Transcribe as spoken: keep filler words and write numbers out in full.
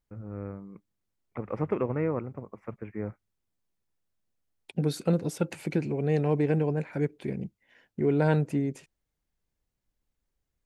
أم، طب اتأثرت بالأغنية ولا أنت ما اتأثرتش بيها؟ بص انا اتأثرت بفكرة الأغنية ان هو بيغني أغنية لحبيبته يعني، يقول لها انت